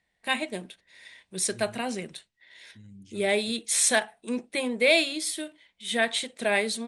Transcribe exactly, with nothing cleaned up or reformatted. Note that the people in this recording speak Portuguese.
carregando, você está Uhum. trazendo. Hum, E justo. aí, sa entender isso já te traz um